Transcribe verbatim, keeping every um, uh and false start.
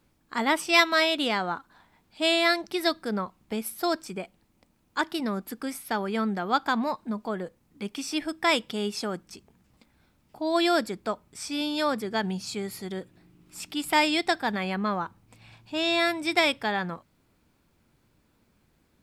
嵐山エリアは平安貴族の別荘地で、秋の美しさを詠んだ和歌も残る歴史深い景勝地。広葉樹と針葉樹が密集する色彩豊かな山は、平安時代からの